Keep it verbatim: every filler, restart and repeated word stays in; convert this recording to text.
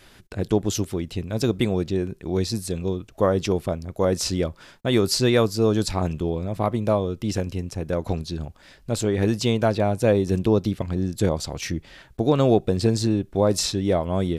还多不舒服一天。那这个病我觉得我也是只能够乖乖就范，乖乖吃药。那有吃了药之后就差很多，那发病到第三天才得到控制哦。那所以还是建议大家在人多的地方还是最好少去。不过呢，我本身是不爱吃药，然后也